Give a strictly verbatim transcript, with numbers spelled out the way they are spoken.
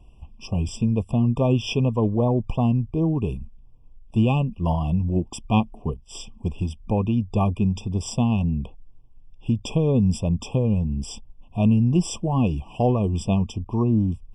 tracing the foundation of a well-planned building. The antlion walks backwards, with his body dug into the sand. He turns and turns, and in this way hollows out a groove